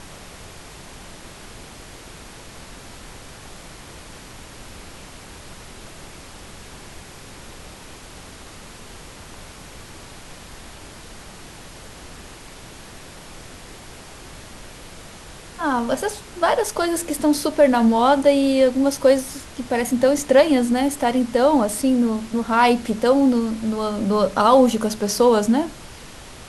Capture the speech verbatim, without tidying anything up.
Ah, essas várias coisas que estão super na moda e algumas coisas que parecem tão estranhas, né? Estarem tão assim no, no hype, tão no, no, no auge com as pessoas, né?